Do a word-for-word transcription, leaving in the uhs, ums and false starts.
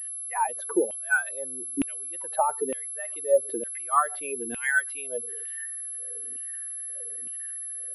Yeah, it's cool. Uh, and, you know, we get to talk to their executive, to their P R team and the I R team. And